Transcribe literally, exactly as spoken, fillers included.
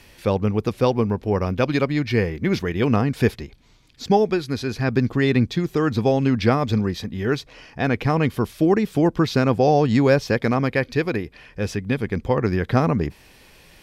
Feldman with the Feldman Report on W W J News Radio nine fifty. Small businesses have been creating two-thirds of all new jobs in recent years and accounting for forty-four percent of all U S economic activity, a significant part of the economy.